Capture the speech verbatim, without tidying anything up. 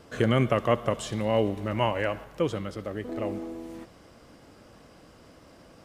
ja nõnda katab sinu aume maa ja tõuseme seda kõike laulma.